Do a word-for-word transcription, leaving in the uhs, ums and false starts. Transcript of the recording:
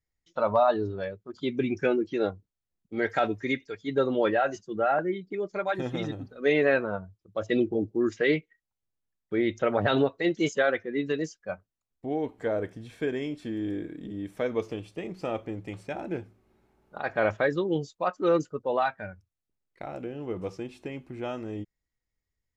trabalhos, velho. Eu tô aqui brincando aqui na- no mercado cripto aqui, dando uma olhada, estudada, e tem o trabalho físico também, né? Na, eu passei num concurso aí, fui trabalhar numa penitenciária, acredita nisso, cara? Pô, cara, que diferente. E faz bastante tempo você é uma penitenciária? Ah, cara, faz uns quatro anos que eu tô lá, cara. Caramba, é bastante tempo já, né?